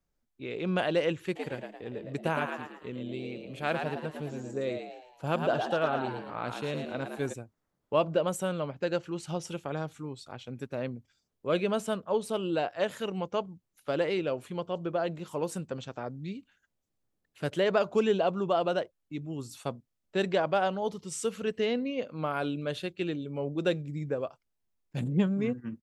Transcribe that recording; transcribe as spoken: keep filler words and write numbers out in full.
يا اما الاقي الفكره ال- بتاعتي اللي مش عارف هتتنفذ ازاي، فهبدا اشتغل عليها عشان انفذها. وابدا مثلا لو محتاجه فلوس هصرف عليها فلوس عشان تتعمل. واجي مثلا اوصل لاخر مطب، فلاقي لو في مطب بقى جه خلاص انت مش هتعديه، فتلاقي بقى كل اللي قبله بقى بدأ يبوظ، فبترجع بقى نقطة الصفر تاني مع المشاكل اللي موجودة الجديدة بقى. فاهمني؟ مم.